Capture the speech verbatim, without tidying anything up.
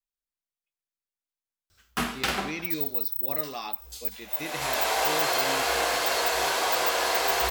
The radio was waterlogged, but it did have four warning systems.